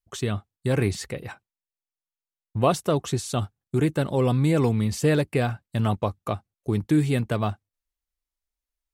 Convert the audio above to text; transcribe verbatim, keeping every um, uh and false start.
mahdollisuuksia ja riskejä. Vastauksissa yritän olla mieluummin selkeä ja napakka kuin tyhjentävä